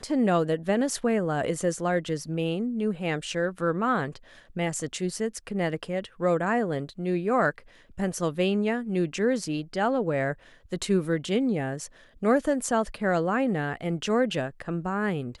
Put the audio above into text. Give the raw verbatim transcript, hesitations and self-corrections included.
to know that Venezuela is as large as Maine, New Hampshire, Vermont, Massachusetts, Connecticut, Rhode Island, New York, Pennsylvania, New Jersey, Delaware, the two Virginias, North and South Carolina, and Georgia combined.